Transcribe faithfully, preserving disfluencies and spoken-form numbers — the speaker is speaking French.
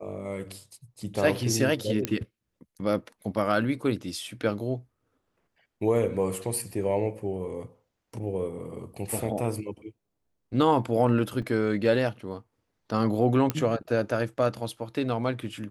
euh, qui, qui- qui C'est t'a vrai un qu'il peu c'est mis vrai mal qu'il à l'aise. était, bah, comparé à lui, quoi, il était super gros. Ouais, bah, je pense que c'était vraiment pour, euh, pour euh, qu'on Pour ren- fantasme un peu. Non, pour rendre le truc euh, galère, tu vois. T'as un gros gland que tu ra- t'a- t'arrives pas à transporter, normal que tu le